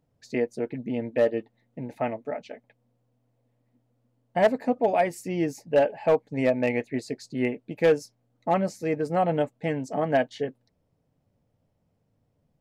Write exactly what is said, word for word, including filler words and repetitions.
yet, so it can be embedded in the final project. I have a couple I Cs that help the Atmega three sixty-eight because, honestly, there's not enough pins on that chip